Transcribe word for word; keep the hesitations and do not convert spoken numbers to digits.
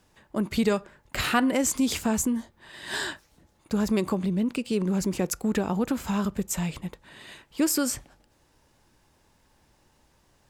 Und Peter kann es nicht fassen. Du hast mir ein Kompliment gegeben, du hast mich als guter Autofahrer bezeichnet. Justus,